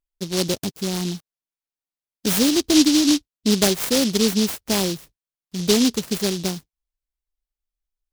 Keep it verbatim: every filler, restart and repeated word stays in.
воды океана. Жили пингвины небольшой дружной стаей в домиках изо льда.